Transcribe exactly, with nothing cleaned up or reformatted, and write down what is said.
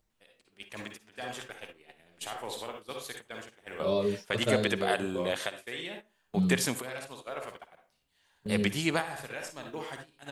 كان بتبدأ بشكل حلو، يعني مش عارف اوصفها لك بالظبط بس كانت بتبدأ بشكل حلو قوي. اه فدي كانت الفتاة بتبقى الخلفيه امم وبترسم فيها رسمه صغيره فبتعدي. مم. بتيجي بقى في الرسمه اللوحه دي انا